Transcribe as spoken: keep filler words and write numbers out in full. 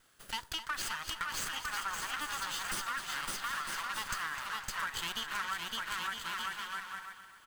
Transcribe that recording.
fifty percent sleep related emissions forecast for J D Power.